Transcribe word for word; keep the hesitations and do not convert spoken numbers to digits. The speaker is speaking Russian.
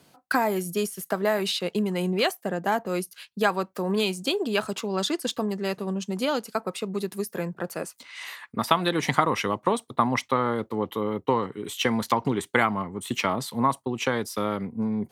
Какая здесь составляющая именно инвестора, да, то есть я вот, у меня есть деньги, я хочу вложиться, что мне для этого нужно делать и как вообще будет выстроен процесс? На самом деле очень хороший вопрос, потому что это вот э, то, с чем мы столкнулись прямо вот сейчас. У нас получается м,